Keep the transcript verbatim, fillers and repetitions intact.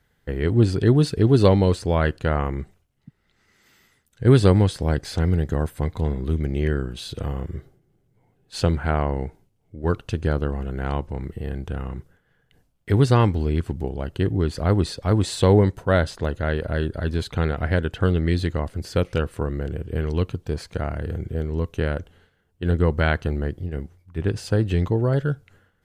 It was it was it was almost like um, it was almost like Simon and Garfunkel and the Lumineers um, somehow worked together on an album, and um, it was unbelievable. Like it was, I was I was so impressed. Like I I, I just kind of I had to turn the music off and sit there for a minute and look at this guy and, and look at, you know, go back and make, you know, did it say Jingle Rider?